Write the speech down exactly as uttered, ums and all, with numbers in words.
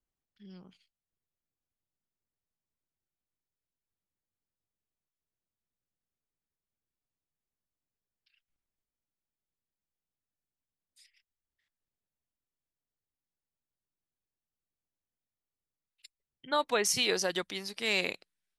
No. No, pues sí, o sea, yo pienso que,